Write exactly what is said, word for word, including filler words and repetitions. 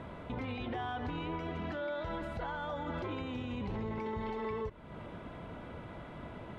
Vì đã biết cớ sao thì buồn.